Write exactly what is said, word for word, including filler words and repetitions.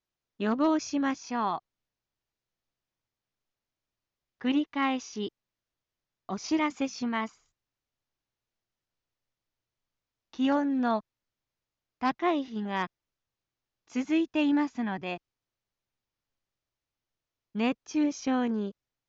予防しましょう。繰り返し、お知らせします。気温の高い日が続いていますので、熱中症に